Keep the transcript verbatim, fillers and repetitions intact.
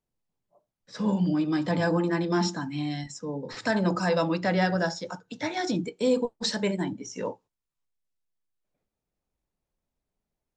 そう、もう今イタリア語になりましたね。そう。二人の会話もイタリア語だし、あとイタリア人って英語喋れないんですよ。